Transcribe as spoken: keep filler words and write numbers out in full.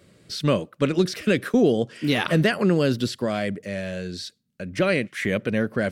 smoke, but it looks kind of cool. Yeah. And that one was described as a giant ship, an aircraft